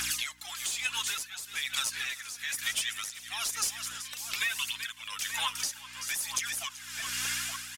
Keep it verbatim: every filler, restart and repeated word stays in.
e o contínuo desrespeito às regras restritivas impostas, o Pleno do Tribunal de Contas decidiu por